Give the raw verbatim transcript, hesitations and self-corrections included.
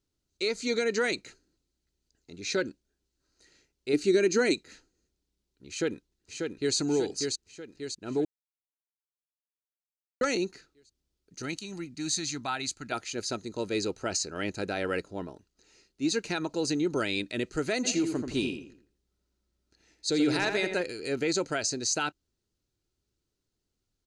if you're going to drink, and you shouldn't, if you're going to drink, you shouldn't, shouldn't, here's some rules. Here's, shouldn't, here's number one. Drink, drinking reduces your body's production of something called vasopressin, or antidiuretic hormone. These are chemicals in your brain, and it prevents you from peeing. So, so you, you have, have anti uh, vasopressin to stop